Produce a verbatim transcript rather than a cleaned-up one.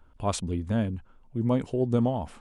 Possibly then, we might hold them off.